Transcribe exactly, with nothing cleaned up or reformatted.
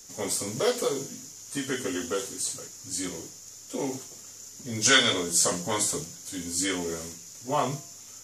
constant beta, typically beta is like zero. Two, in general, it's some constant between zero and one.